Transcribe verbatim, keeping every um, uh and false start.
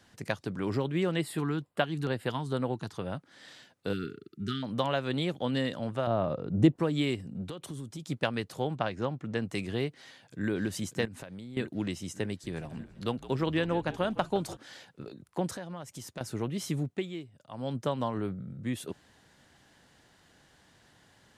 carte bleue. Aujourd'hui, on est sur le tarif de référence d'un euro quatre-vingts. Euh, dans dans l'avenir, on est on va déployer d'autres outils qui permettront, par exemple, d'intégrer le le système famille ou les systèmes équivalents. Donc aujourd'hui, un euro quatre-vingts. Par contre, euh, contrairement à ce qui se passe aujourd'hui, si vous payez en montant dans le bus